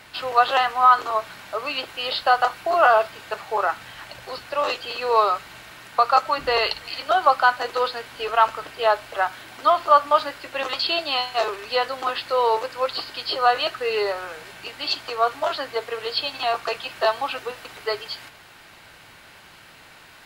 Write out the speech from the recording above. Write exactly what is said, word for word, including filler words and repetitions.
Уважаемую Анну вывести из штата хора, артистов хора, устроить ее по какой-то иной вакантной должности в рамках театра, но с возможностью привлечения, я думаю, что вы творческий человек и изыщите возможность для привлечения в каких-то, может быть, эпизодических